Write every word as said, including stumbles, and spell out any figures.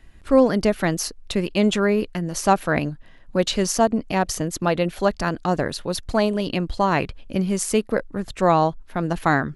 cruel indifference to the injury and the suffering which his sudden absence might inflict on others was plainly implied in his secret withdrawal from the farm.